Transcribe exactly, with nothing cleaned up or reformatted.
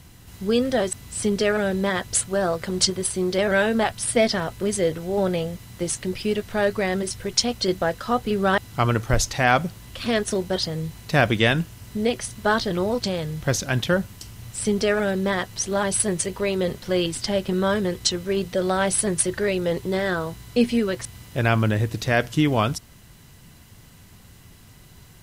Windows Sendero Maps. Welcome to the Sendero Maps Setup Wizard. Warning: this computer program is protected by copyright. I'm going to press Tab. Cancel button. Tab again. Next button. Alt N. Press Enter. Sendero Maps License Agreement. Please take a moment to read the license agreement now. If you ex- And I'm going to hit the Tab key once.